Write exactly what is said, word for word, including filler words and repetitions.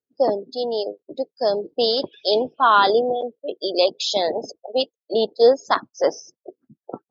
Continue to compete in parliamentary elections with little success.